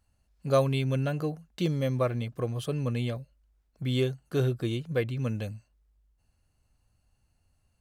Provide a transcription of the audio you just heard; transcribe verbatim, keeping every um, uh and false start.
गावनि मोन्नांगौ team मेम्बारनि promotion मोनैयाव बियो गोहो गैयै बायदि मोनदों।